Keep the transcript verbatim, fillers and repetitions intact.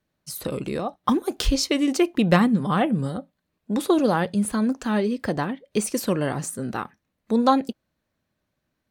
söylüyor. Ama keşfedilecek bir ben var mı? Bu sorular insanlık tarihi kadar eski sorular aslında. Bundan